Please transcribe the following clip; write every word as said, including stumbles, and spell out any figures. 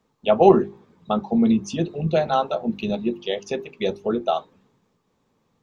Jawohl, man kommuniziert untereinander und generiert gleichzeitig wertvolle Daten.